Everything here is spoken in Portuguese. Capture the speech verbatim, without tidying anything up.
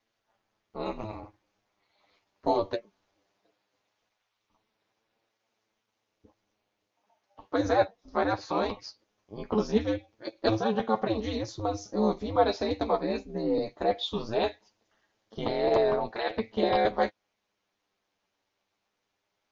Uhum. Pô, tem- pois é, variações. Inclusive, eu não sei onde é que eu aprendi isso, mas eu vi uma receita uma vez de crepe Suzette, que é um crepe que é, vai